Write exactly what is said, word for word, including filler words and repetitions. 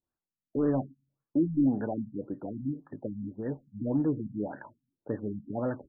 Era un gran propietari que condugués bandes de guano, que es dedicava a la